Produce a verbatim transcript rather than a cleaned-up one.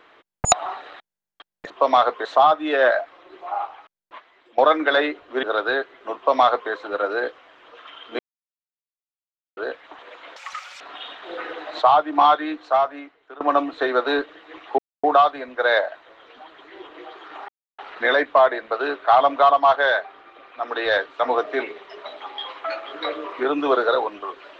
நுட்பமாக சாதிய முரண்களை விரிகிறது, நுட்பமாக பேசுகிறது. சாதி மாறி சாதி திருமணம் செய்வது கூடாது என்கிற நிலைப்பாடு என்பது காலம் காலமாக நம்முடைய சமூகத்தில் இருந்து வருகிற ஒன்று.